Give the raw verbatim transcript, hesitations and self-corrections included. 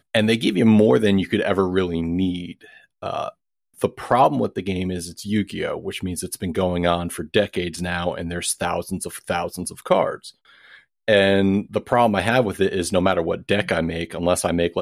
and they give you more than you could ever really need. Uh, the problem with the game is it's Yu-Gi-Oh!, which means it's been going on for decades now, and there's thousands of thousands of cards. And the problem I have with it is no matter what deck I make, unless I make